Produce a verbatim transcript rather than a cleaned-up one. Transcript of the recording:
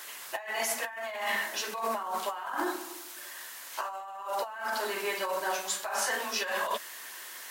Na jednej strane, že Boh mal plán, plán, ktorý viedol k nášmu spaseniu, že